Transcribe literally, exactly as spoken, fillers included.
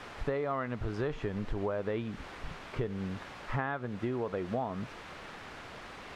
they are in a position to where they can have and do what they want,